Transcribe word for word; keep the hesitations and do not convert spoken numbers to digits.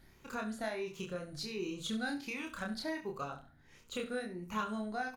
감사의 기관지 중앙기율감찰부가 최근 당원과